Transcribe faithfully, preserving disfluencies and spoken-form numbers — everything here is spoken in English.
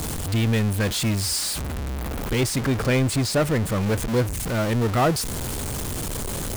demons that she's basically claims she's suffering from with with uh, in regards